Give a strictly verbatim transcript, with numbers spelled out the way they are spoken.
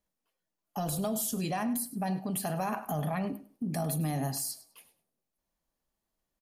Els nous sobirans van conservar el rang dels medes.